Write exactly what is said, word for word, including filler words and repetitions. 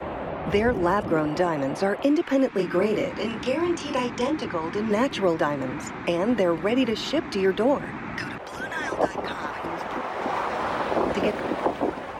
Their lab-grown diamonds are independently graded and guaranteed identical to natural diamonds, and they're ready to ship to your door. Go to Blue Nile dot com to get...